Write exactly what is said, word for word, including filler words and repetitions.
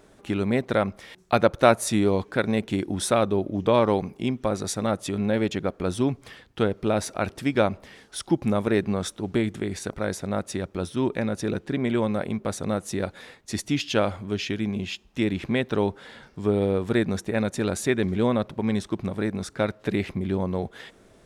kilometra, adaptacijo kar nekaj usadov, udorov in pa za sanacijo največjega plazu, to je plaz Artviga. Skupna vrednost obeh dveh, se pravi sanacija plazu ena cela tri milijona in pa sanacija cestišča v širini štirih metrov v vrednosti ena cela sedem milijona, to pomeni skupna vrednost kar treh milijonov.